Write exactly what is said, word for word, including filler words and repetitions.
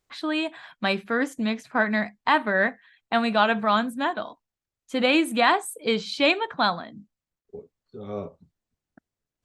actually my first mixed partner ever, and we got a bronze medal. Today's guest is Shea McClellan. What's up?